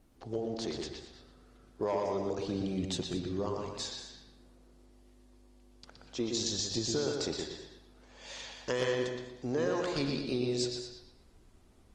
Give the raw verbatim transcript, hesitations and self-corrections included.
wanted rather than what he knew to be right. Jesus is deserted, and now he is